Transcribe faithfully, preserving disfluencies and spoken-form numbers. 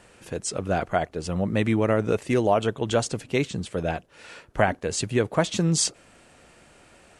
benefits of that practice, and what, maybe what are the theological justifications for that practice. If you have questions